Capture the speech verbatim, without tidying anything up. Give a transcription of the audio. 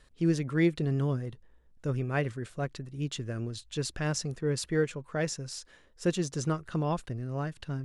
He was aggrieved and annoyed, though he might have reflected that each of them was just passing through a spiritual crisis, such as does not come often in a lifetime.